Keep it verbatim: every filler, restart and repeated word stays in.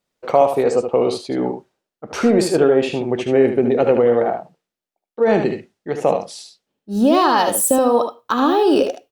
coffee as opposed to a previous iteration, which may have been the other way around. Brandy, your thoughts? Yeah, so I